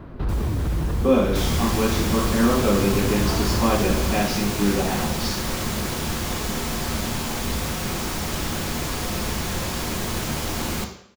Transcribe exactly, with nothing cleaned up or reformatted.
bush on which Mortero voted against despite it passing through the House.